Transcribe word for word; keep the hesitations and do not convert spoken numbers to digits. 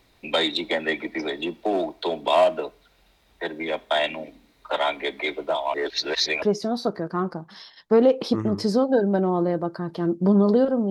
ਬਾਈ ਜੀ ਕਹਿੰਦੇ ਕਿ ਬਾਈ ਜੀ ਭੋਗ ਤੋਂ ਬਾਅਦ ਫਿਰ ਵੀ ਆਪਾਂ ਇਹਨੂੰ ਕਰਾਂਗੇ, ਅੱਗੇ ਵਧਾਵਾਂਗੇ. Depresyona sokuyor kanka. Böyle hipnotizör görüyorum ben o olaya bakarken. Bunalıyorum